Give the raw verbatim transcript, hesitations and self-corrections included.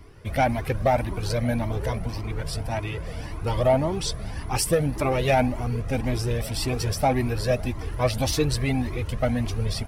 En aquest barri, precisament amb el campus universitari d'agrònoms, estem treballant en termes d'eficiència i estalvi energètic als dos-cents vint equipaments municipals.